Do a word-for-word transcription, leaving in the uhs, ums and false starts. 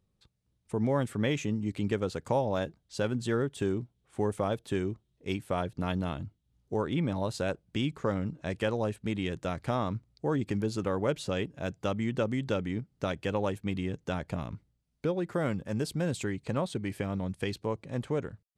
For more information, you can give us a call at seven zero two, four five two, eight five nine nine or email us at b crone at get a life media dot com, or you can visit our website at w w w dot get a life media dot com. Billy Crone and this ministry can also be found on Facebook and Twitter.